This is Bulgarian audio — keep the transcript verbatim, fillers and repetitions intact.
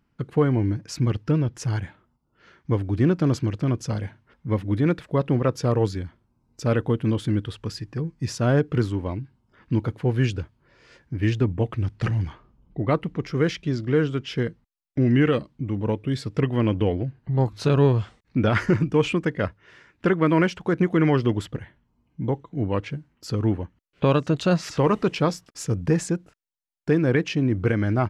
Какво имаме? Смъртта на царя. В годината на смъртта на царя, в годината, в която умря цар Озия, царя, който носи името Спасител, Исаия е призован, но какво вижда? Вижда Бог на трона. Когато по-човешки изглежда, че умира доброто и се тръгва надолу. Бог царува. Да, точно така. Тръгва едно нещо, което никой не може да го спре. Бог обаче царува. Втората част? Втората част са десет тъй наречени бремена.